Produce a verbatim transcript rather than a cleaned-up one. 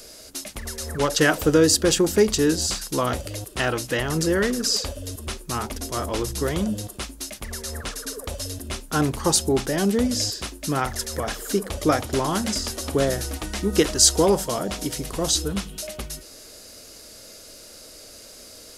Watch out for those special features like out of bounds areas, marked by olive green, uncrossable boundaries, marked by thick black lines where you'll get disqualified if you cross them,